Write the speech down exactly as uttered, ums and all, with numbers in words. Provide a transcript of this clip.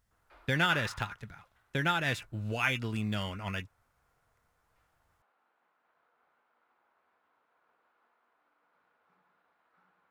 They're not as talked about. They're not as widely known on a